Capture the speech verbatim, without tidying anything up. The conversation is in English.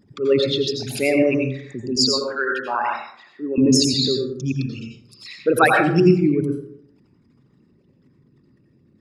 relationships with my family has been so encouraged by. We will miss you so deeply. But if I can leave you with